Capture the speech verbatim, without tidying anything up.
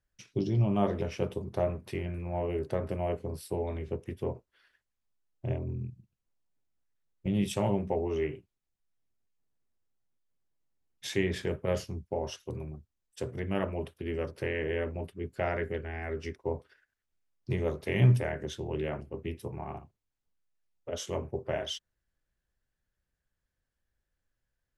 Così non ha rilasciato tanti nuove- tante nuove canzoni, capito? Ehm, quindi diciamo che è un po' così. Sì, si è perso un po', secondo me. Cioè, prima era molto più divertente, era molto più carico, energico, divertente anche se vogliamo, capito? Ma adesso l'ha un po' perso.